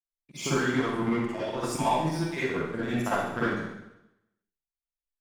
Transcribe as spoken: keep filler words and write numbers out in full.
Be sure you have removed all the small pieces of paper from inside the printer.